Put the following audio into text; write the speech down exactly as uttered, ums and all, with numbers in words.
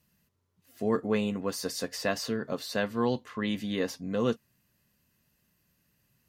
Fort Wayne was the successor of several previous military